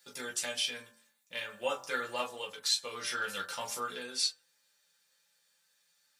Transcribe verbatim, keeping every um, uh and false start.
with their attention and what their level of exposure and their comfort is.